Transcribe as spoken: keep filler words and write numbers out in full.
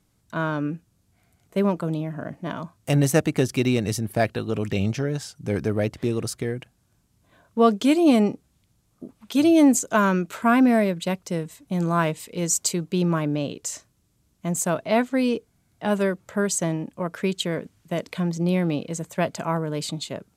um, they won't go near her, no. And is that because Gideon is, in fact, a little dangerous? They're, they're right to be a little scared? Well, Gideon, Gideon's um, primary objective in life is to be my mate. And so every other person or creature that comes near me is a threat to our relationship.